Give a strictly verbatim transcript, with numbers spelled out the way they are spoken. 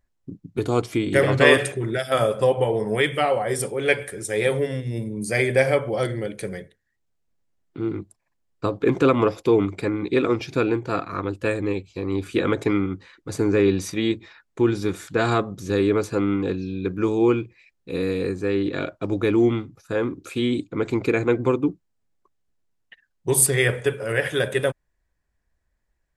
بتقعد فيه يعتبر. كامبات كلها طابع ونويبع، وعايز اقول لك زيهم زي دهب واجمل كمان. مم. طب انت لما رحتهم كان ايه الانشطه اللي انت عملتها هناك؟ يعني في اماكن مثلا زي الثري بولز في دهب، زي مثلا البلو هول، آه زي ابو جالوم، فاهم؟ في اماكن كده هناك برضو. بص، هي بتبقى رحله كده